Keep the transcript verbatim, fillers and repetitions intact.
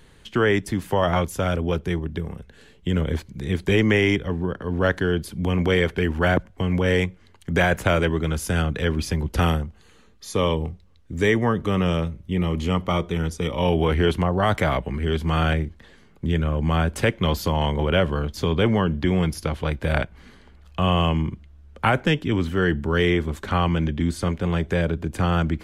stray too far outside of what they were doing. You know, if if they made a, a records one way, if they rapped one way, that's how they were going to sound every single time. So they weren't going to, you know, jump out there and say, oh, well, here's my rock album. Here's my, you know, my techno song or whatever. So they weren't doing stuff like that. Um, I think it was very brave of Common to do something like that at the time, because